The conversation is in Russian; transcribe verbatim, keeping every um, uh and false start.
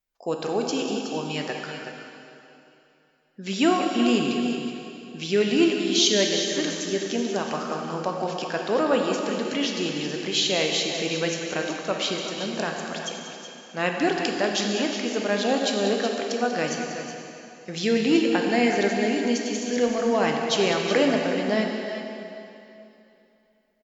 Котроті и омедок. Вьё-лиль. Вьё-лиль – еще один сыр с едким запахом, на упаковке которого есть предупреждение, запрещающее перевозить продукт в общественном транспорте. На обертке также нередко изображают человека в противогазе. Вьё-лиль – одна из разновидностей сыра маруаль, чей амбре напоминает